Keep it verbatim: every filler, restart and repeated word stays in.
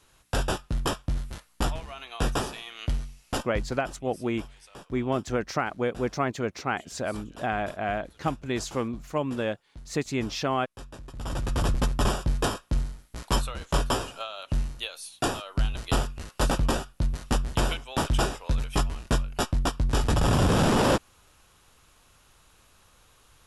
All running off the same. Great. So that's what we we want to attract. We're we're trying to attract um, uh, uh, companies from from the city and shire. Sorry, voltage. Uh, yes, uh, random gate. So you could voltage control it if you want, but.